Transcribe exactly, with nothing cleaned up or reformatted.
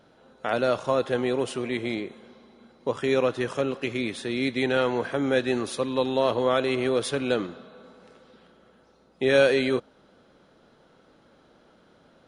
على خاتم رسله وخيرة خلقه سيدنا محمد صلى الله عليه وسلم. يا أيها